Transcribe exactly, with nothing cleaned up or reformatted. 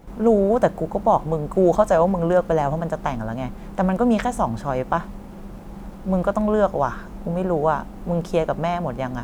รู้แต่กูก็บอกมึงกูเข้าใจว่ามึงเลือกไปแล้วเพราะมันจะแต่งแล้วไงแต่มันก็มีแค่สองช้อยปะมึงก็ต้องเลือกว่ะกูไม่รู้อ่ะมึงเคลียร์กับแม่หมดยังอ่ะ